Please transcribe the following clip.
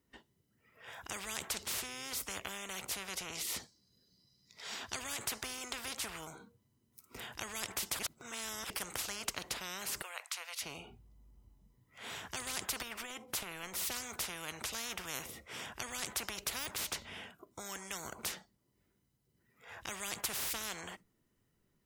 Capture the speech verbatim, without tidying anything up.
a right to choose their own activities, a right to be individual, a right to complete a task or activity, a right to be read to and sung to and played with, a right to be touched or not, a right to fun,